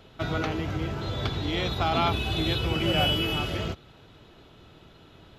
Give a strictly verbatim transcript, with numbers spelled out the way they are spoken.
बनाने के लिए ये सारा चीज़ें तोड़ी जा रही है यहाँ पे।